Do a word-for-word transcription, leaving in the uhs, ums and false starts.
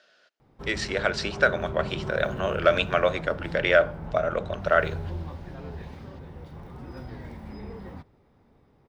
que si es alcista como es bajista, digamos, ¿no? La misma lógica aplicaría para lo contrario.